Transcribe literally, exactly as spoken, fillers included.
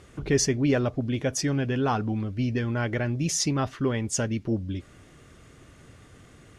che seguì alla pubblicazione dell'album vide una grandissima affluenza di pubblico.